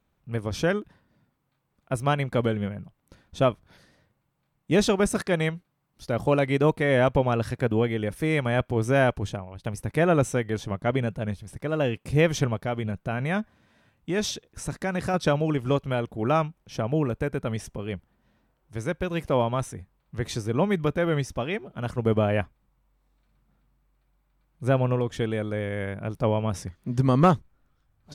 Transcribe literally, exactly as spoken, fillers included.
מבשל, אז מה אני מקבל ממנו? עכשיו, יש הרבה שחקנים שאתה יכול להגיד, אוקיי, היה פה מהלכי כדורגל יפים, היה פה זה, היה פה שם. אבל כשאתה מסתכל על הסגל של מכבי נתניה, כשאתה מסתכל על ההרכב של מכבי נתניה, יש שחקן אחד שאמור לבלוט מעל כולם, שאמור לתת את המספרים. וזה פטריק טאוואמאסי. וכשזה לא מתבטא במספרים, אנחנו בבעיה. זה המונולוג שלי על, על טאוואמאסי. דממה.